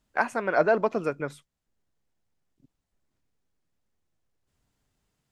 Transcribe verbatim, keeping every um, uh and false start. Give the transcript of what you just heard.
احسن من اداء البطل ذات نفسه.